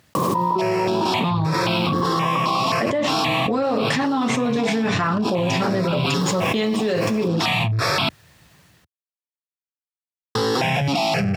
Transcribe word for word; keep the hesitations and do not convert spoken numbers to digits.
但是我有看到说，就是韩国它那个比如说编剧的第五。